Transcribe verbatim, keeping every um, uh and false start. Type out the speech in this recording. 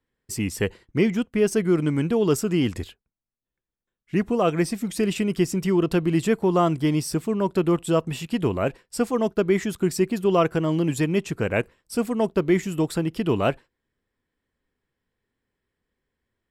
ise mevcut piyasa görünümünde olası değildir. Ripple agresif yükselişini kesintiye uğratabilecek olan geniş sıfır nokta dört yüz altmış iki dolar, sıfır nokta beş yüz kırk sekiz dolar kanalının üzerine çıkarak sıfır nokta beş yüz doksan iki dolar,